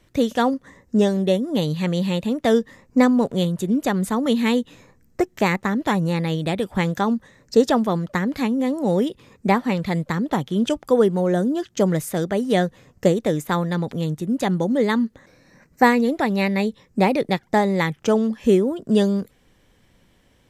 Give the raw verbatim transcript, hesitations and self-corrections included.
thi công, nhưng đến ngày hai mươi hai tháng tư năm một nghìn chín trăm sáu mươi hai, tất cả tám tòa nhà này đã được hoàn công. Chỉ trong vòng tám tháng ngắn ngủi, đã hoàn thành tám tòa kiến trúc có quy mô lớn nhất trong lịch sử bấy giờ, kể từ sau năm một nghìn chín trăm bốn mươi lăm. Và những tòa nhà này đã được đặt tên là Trung Hiếu Nhân.